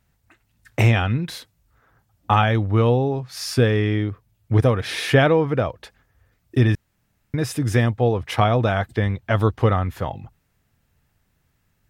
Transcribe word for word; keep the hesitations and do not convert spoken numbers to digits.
And I will say, without a shadow of a doubt, it is the finest example of child acting ever put on film.